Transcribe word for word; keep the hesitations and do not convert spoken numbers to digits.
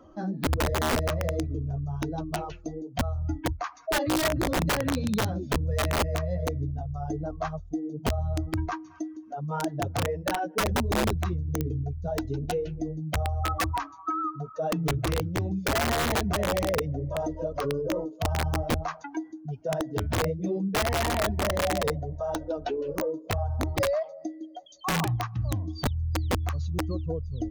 na malama fuha kariyangu kariyangu na malama fuha na mala kwenda kwehu mjini nikajenge nyumba nikajenge nyumba nyumba za ghorofa nikajenge nyumba nyumba za ghorofa. Toto